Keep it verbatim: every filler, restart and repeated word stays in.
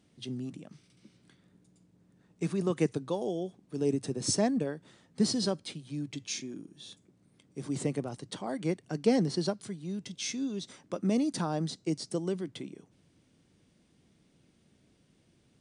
in medium. If we look at the goal related to the sender, this is up to you to choose. If we think about the target, again, this is up for you to choose, but many times it's delivered to you.